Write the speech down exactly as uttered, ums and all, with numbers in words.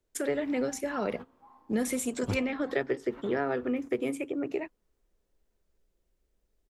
sobre los negocios ahora. No sé si tú tienes otra perspectiva o alguna experiencia que me quieras.